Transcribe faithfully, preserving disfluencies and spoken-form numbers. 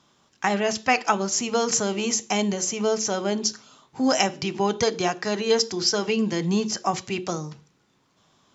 I respect our civil service and the civil servants who have devoted their careers to serving the needs of people.